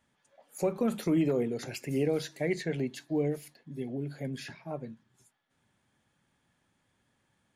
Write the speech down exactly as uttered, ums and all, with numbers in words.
Fue construido en los astilleros Kaiserliche Werft de Wilhelmshaven.